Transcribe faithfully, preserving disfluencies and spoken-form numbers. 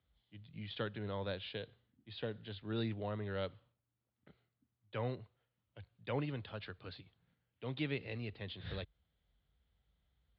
You, you start doing all that shit. You start just really warming her up. Don't, uh, don't even touch her pussy. Don't give it any attention for like